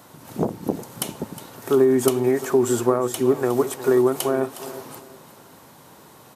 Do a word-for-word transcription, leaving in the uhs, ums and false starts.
blues on the neutrals as well, so you wouldn't know which blue went where.